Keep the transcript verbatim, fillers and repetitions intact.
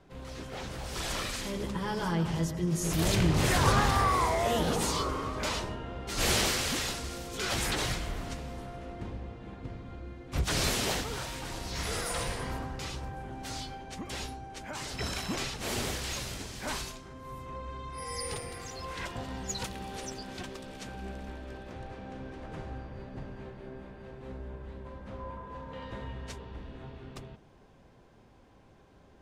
An ally has been slain. Ace.